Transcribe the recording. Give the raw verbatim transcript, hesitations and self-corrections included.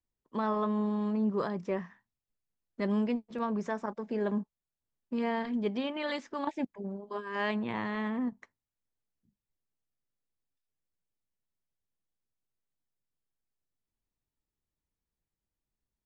malam minggu aja dan mungkin cuma bisa satu film. Ya, jadi ini listku masih banyak.